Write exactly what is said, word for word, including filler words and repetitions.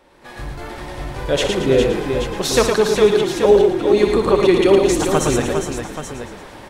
Eu acho que o Você é o campeão de... Ou o que o campeão de Ou está fazendo aqui?